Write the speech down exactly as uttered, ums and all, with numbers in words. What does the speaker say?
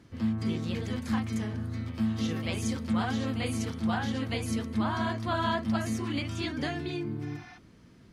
Délire de tracteur. Je veille sur toi, je veille sur toi, je veille sur toi, toi, toi, sous les tirs de mine.